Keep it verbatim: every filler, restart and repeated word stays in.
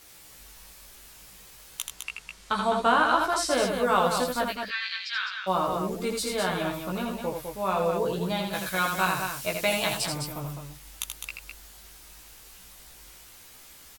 Ahoba afashe bra o se fa de wa wo de chi anyafo ne nkofo a wo inyan kakraba e ben achemfo